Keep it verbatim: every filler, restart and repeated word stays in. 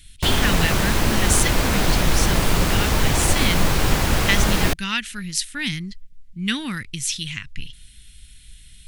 He, however, who has separated himself from God by sin, has neither God for his friend, nor is he happy.